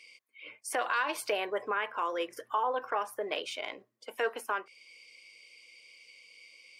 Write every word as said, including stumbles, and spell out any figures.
So I stand with my colleagues all across the nation to focus on